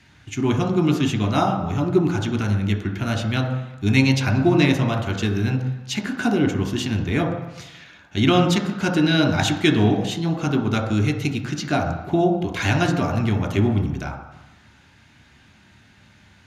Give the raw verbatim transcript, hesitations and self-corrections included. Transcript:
주로 현금을 쓰시거나 뭐 현금 가지고 다니는 게 불편하시면 은행의 잔고 내에서만 결제되는 체크카드를 주로 쓰시는데요. 이런 체크카드는 아쉽게도 신용카드보다 그 혜택이 크지가 않고 또 다양하지도 않은 경우가 대부분입니다.